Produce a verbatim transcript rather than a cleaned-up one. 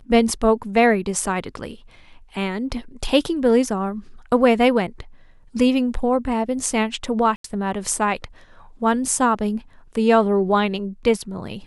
Ben spoke very decidedly, and, taking Billy's arm, away they went, leaving poor Bab and Sanch to watch them out of sight, one sobbing, the other whining dismally.